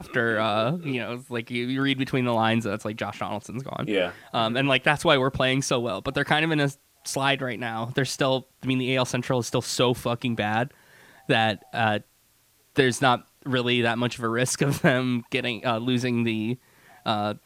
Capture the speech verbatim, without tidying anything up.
after, uh, you know, it's like you, you read between the lines, that's like Josh Donaldson's gone. Yeah. Um, and like that's why we're playing so well. But they're kind of in a slide right now. They're still, I mean, the A L Central is still so fucking bad that uh, there's not really that much of a risk of them getting uh, losing the uh,